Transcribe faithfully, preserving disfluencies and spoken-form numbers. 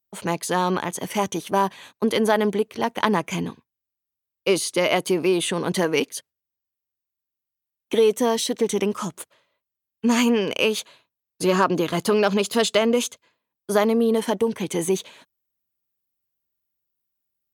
Aufmerksam, als er fertig war, und in seinem Blick lag Anerkennung. »Ist der R T W schon unterwegs?« Greta schüttelte den Kopf. »Nein, ich... Sie haben die Rettung noch nicht verständigt?« Seine Miene verdunkelte sich